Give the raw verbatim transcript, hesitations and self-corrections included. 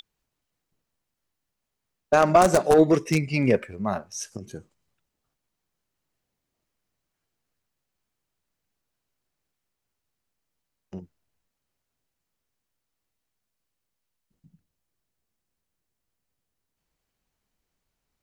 Ben bazen overthinking yapıyorum abi. Sıkıntı yok. Hı.